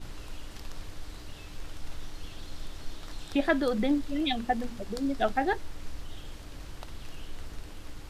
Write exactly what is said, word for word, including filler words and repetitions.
في حد قدامك يعني، او حد مقدم لك او حاجه؟